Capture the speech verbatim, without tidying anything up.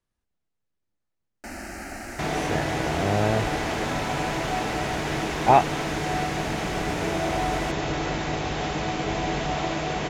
そうやな。あ